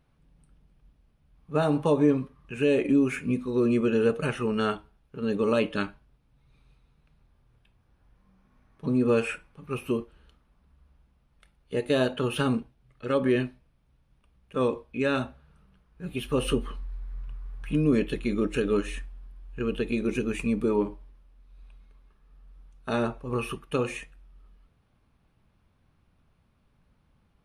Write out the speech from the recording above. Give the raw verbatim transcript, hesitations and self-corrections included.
Wam powiem, że już nikogo nie będę zapraszał na żadnego lighta, ponieważ po prostu jak ja to sam robię, to ja w jakiś sposób pilnuję takiego czegoś, żeby takiego czegoś nie było. A po prostu ktoś